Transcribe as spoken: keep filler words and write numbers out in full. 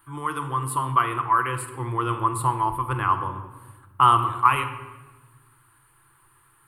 more than one song by an artist or more than one song off of an album. Um, yeah. I